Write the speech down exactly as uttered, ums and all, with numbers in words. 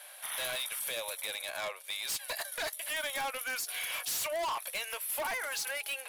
Then I need to fail at getting out of these. Getting out of this swamp! And the fire is making